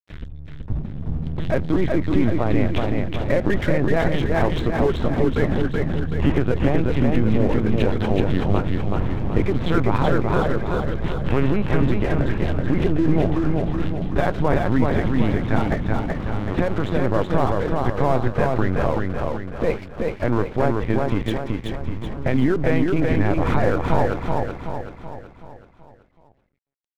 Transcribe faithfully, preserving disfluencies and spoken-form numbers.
At three sixteen Finance, Finance, every transaction helps support something because a bank can do more than just hold your money. It can serve a higher purpose. When we come together, we can do more. That's why three sixteen Time. ten percent of our profits to causes that bring hope, faith, and reflect his teaching. And your banking can have a higher power.